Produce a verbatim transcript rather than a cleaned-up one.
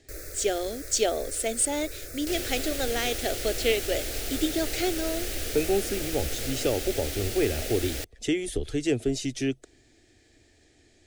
九九三三，明天盘中的 Light for Telegram 一定要看哦。本公司以往之绩效不保证未来获利，且与所推荐分析之